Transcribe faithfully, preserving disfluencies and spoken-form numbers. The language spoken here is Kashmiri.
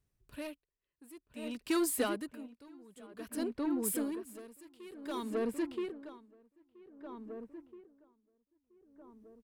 فرٛٹھ ز تیل کیو زیادٕ قۭمتو موجب گژھن سٲنۍ زر ذخیرٕ کم۔